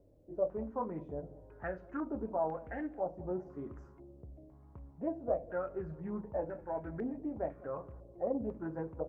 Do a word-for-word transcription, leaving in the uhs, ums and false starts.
of information has true to the power n possible states. This vector is viewed as a probability vector and represents the